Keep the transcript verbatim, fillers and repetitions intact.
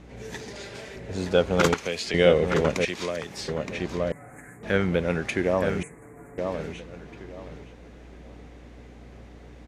This is definitely the place to go if you want cheap lights. You want cheap lights. Haven't been under two dollars. Dollars.